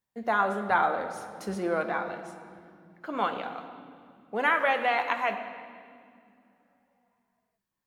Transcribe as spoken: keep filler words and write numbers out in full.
ten thousand dollars to zero dollars. Come on, y'all. When I read that, I had